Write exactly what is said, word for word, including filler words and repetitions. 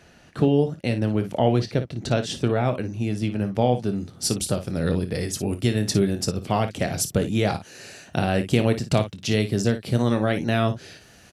cool. And then we've always kept in touch throughout, and he is even involved in some stuff in the early days. We'll get into it into the podcast. But yeah, I uh, can't wait to talk to Jay because they're killing it right now.